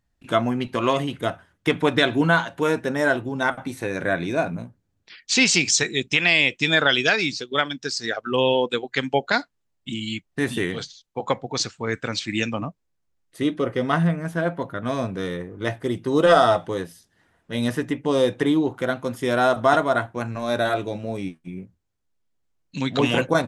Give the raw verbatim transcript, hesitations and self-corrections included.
muy mitológica, que pues de alguna puede tener algún ápice de realidad, ¿no? Sí, sí, se- eh, tiene, tiene realidad y seguramente se habló de boca en boca y, Sí, y sí. pues poco a poco se fue transfiriendo, ¿no? Sí, porque más en esa época, ¿no? Donde la escritura, pues, en ese tipo de tribus que eran consideradas bárbaras, pues no era algo muy, Muy muy común. frecuente.